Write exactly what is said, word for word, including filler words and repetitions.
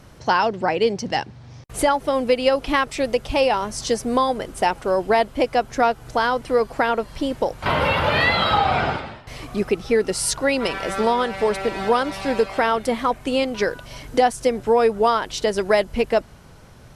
plowed right into them. Cell phone video captured the chaos just moments after a red pickup truck plowed through a crowd of people. You could hear the screaming as law enforcement runs through the crowd to help the injured. Dustin Broy watched as a red pickup